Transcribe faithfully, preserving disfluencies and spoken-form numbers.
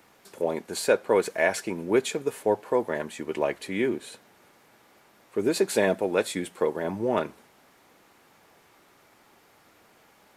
point, the SetPro is asking which of the four programs you would like to use. For this example, let's use program one.